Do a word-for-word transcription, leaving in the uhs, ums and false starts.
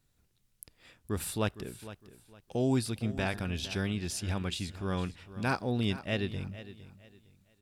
Reflective, always looking back on his journey to see how much he's grown, not only in editing,